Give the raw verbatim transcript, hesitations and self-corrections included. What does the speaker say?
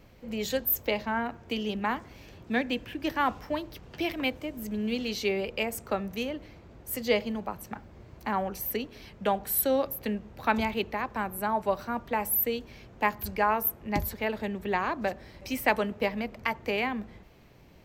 déjà différents éléments. Mais un des plus grands points qui permettait de diminuer les G E S comme ville, c'est de gérer nos bâtiments. Hein, on le sait. Donc ça, c'est une première étape en disant on va remplacer par du gaz naturel renouvelable, puis ça va nous permettre à terme